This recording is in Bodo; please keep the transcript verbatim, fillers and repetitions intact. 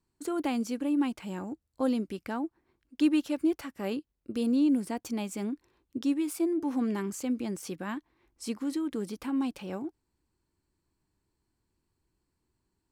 जिगुजौ दाइनजिब्रै मायथाइयाव अलिम्पिकआव गिबि खेबनि थाखाय बेनि नुजाथिनायजों गिबिसिन बुहुमनां चेम्पियनशिपआ जिगुजौ द'जिथाम मायथाइयाव